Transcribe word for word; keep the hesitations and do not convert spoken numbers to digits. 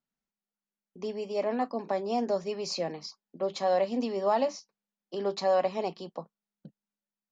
Dividieron la compañía en dos divisiones: luchadores individuales y luchadores en equipo.